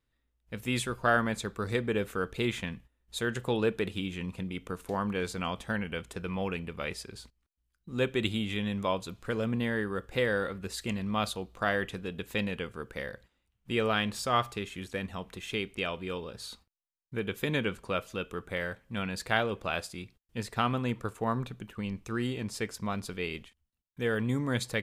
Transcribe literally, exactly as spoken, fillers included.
If these requirements are prohibitive for a patient, surgical lip adhesion can be performed as an alternative to the molding devices. Lip adhesion involves a preliminary repair of the skin and muscle prior to the definitive repair. The aligned soft tissues then help to shape the alveolus. The definitive cleft lip repair, known as chyloplasty, is commonly performed between three and six months of age. There are numerous techniques